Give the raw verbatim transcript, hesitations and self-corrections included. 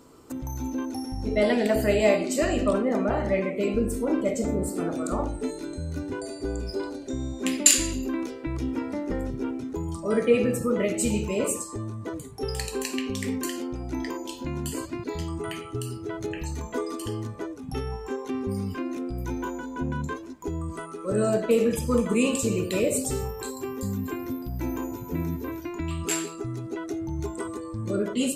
இப்போ எல்லாம் நல்லா ஃப்ரை ஆயிடுச்சு. இப்போ வந்து நம்ம ரெண்டு டேபிள் ஸ்பூன் கெச்சப் யூஸ் பண்ண போகிறோம். ஒரு table spoon red chilli paste, ஒரு table spoon green chilli paste, ஒரு டீ